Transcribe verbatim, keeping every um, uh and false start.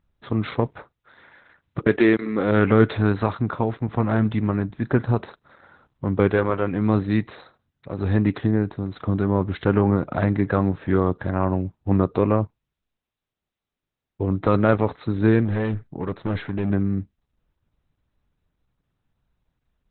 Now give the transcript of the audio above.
so ein Shop, bei dem äh, Leute Sachen kaufen von einem, die man entwickelt hat und bei der man dann immer sieht, also Handy klingelt und es kommt immer Bestellungen eingegangen für, keine Ahnung, hundert Dollar und dann einfach zu sehen, hey, oder zum Beispiel in einem